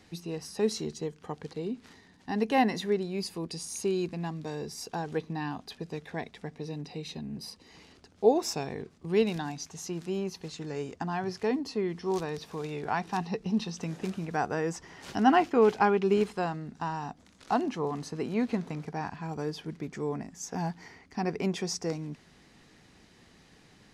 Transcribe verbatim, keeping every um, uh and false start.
Use the associative property, and again it's really useful to see the numbers uh, written out with the correct representations. It's also really nice to see these visually, and I was going to draw those for you. I found it interesting thinking about those, and then I thought I would leave them uh, undrawn so that you can think about how those would be drawn. It's uh, kind of interesting.